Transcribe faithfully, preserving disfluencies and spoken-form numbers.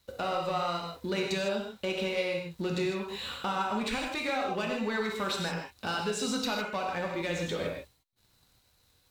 of uh, Les Deux, a k a. Ledoux, uh, and we try to figure out when and where we first met. Uh, this was a ton of fun. I hope you guys enjoy it.